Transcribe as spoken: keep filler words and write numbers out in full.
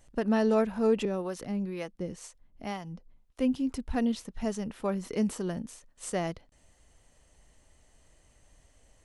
But my lord Hojo was angry at this, and, thinking to punish the peasant for his insolence, said,